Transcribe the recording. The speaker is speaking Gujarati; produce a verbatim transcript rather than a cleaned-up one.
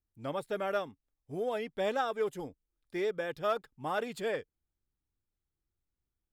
નમસ્તે મેડમ, હું અહીં પહેલા આવ્યો છું. તે બેઠક મારી છે.